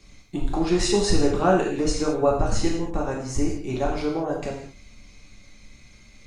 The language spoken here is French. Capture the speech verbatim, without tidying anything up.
Une congestion cérébrale laisse le roi partiellement paralysé et largement incapable.